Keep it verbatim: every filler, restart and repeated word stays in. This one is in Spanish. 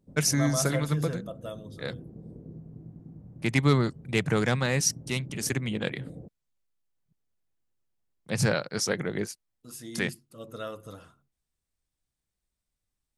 A ver si Una más, a ver salimos de si se empate. empatamos. A Ya. ver. ¿Qué tipo de, de programa es ¿Quién quiere ser millonario? Esa, esa creo que es. Sí, Sí. otra, otra.